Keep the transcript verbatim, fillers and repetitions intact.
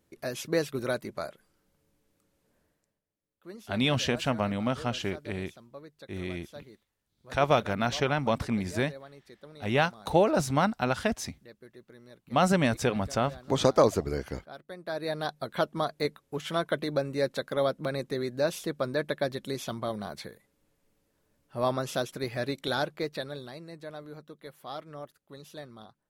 S B S Gujarati પર. אני יושב שם ואני אומר לך שקו ההגנה שלהם, בוא נתחיל מזה, היה כל הזמן על החצי. מה זה מייצר מצב? כמו שאתה עושה בדרך כלל. કાર્પેન્ટારિયાના અખાતમાં એક ઉષ્ણકટિબંધીય ચક્રવાત બને તેવી દસ થી પંદર ટકા જેટલી સંભાવના છે. હવામાન શાસ્ત્રી હેરી ક્લાર્કે ચેનલ નાઇન ને જણાવ્યું હતું કે ફાર નોર્થ ક્વીન્સલેન્ડમાં